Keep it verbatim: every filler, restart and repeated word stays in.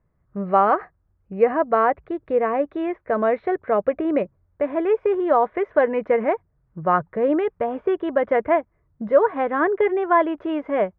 वाह, यह बात कि किराए की इस कमर्शियल प्रॉपर्टी में पहले से ही ऑफिस फर्नीचर है, वाकई में पैसे की बचत है, जो हैरान करने वाली चीज़ है।